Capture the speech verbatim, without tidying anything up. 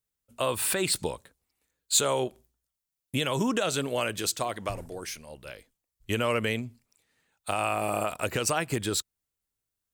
of Facebook. So, you know, who doesn't want to just talk about abortion all day? You know what I mean? Uh, because I could just